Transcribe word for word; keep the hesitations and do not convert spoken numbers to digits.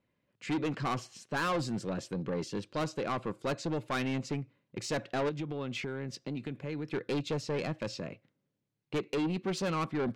Treatment costs thousands less than braces, plus they offer flexible financing, accept eligible insurance, and you can pay with your H S A F S A. Get eighty percent off your